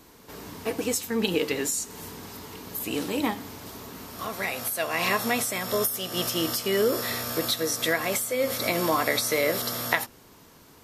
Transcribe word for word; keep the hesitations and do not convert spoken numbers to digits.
At least for me it is. See you later. Alright, so I have my sample C B T two, which was dry sieved and water sieved. After